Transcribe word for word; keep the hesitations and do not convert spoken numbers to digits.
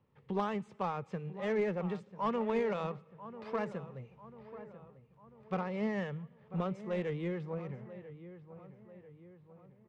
blind spots and areas I'm just unaware of presently. But I am months later, years later.